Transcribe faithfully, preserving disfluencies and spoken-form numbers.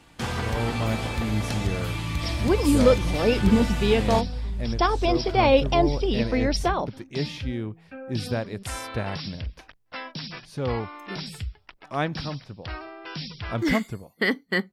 So much easier. Wouldn't you look great in this vehicle? And Stop in so today and see and for yourself. But the issue is that it's stagnant. So I'm comfortable. I'm comfortable.